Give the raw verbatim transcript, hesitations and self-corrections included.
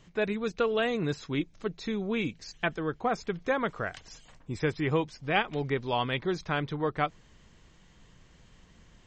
that he was delaying the sweep for two weeks at the request of Democrats. He says he hopes that will give lawmakers time to work out